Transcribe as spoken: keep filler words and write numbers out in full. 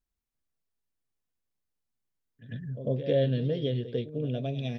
Ok này, nếu vậy thì tiệc của mình là ban ngày.